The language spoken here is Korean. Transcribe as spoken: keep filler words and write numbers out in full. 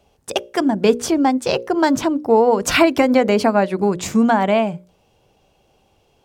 쬐끔만 며칠만 쬐끔만 참고 잘 견뎌내셔가지고 주말에